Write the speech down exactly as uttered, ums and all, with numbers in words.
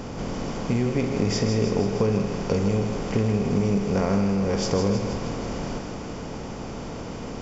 Ubix recently opened a new Plain Mee Naan restaurant